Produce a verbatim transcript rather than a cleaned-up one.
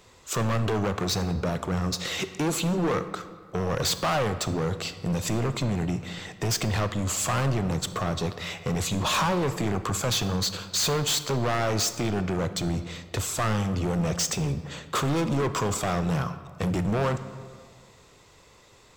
from underrepresented backgrounds. If you work or aspire to work in the theater community, this can help you find your next project. And if you hire theater professionals, search the Rise Theater Directory to find your next team. Create your profile now and get more